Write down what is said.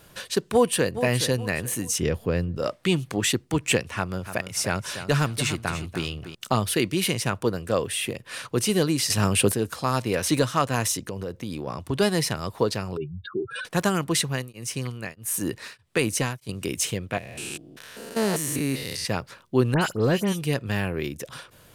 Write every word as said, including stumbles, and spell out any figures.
是不准单身男子结婚的，并不是不准他们返乡，要他们继续当兵啊、哦，所以 B 选项不能够选。我记得历史上说，这个 Claudia 是一个好大喜功的帝王，不断的想要扩张领土，他当然不喜欢年轻男子被家庭给牵绊。像 would not let them get married。